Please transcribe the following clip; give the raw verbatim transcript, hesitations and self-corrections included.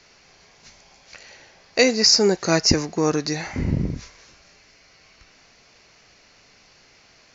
эдисон и катя в городе